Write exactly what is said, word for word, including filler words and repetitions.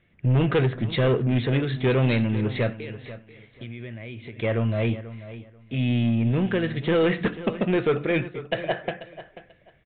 Nunca lo he escuchado. Mis amigos estudiaron en la universidad y viven ahí, se quedaron ahí. Y nunca lo he escuchado esto, me sorprende.